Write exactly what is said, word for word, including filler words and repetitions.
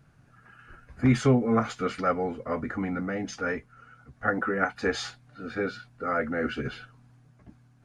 Fecal elastase levels are becoming the mainstay of pancreatitis diagnosis.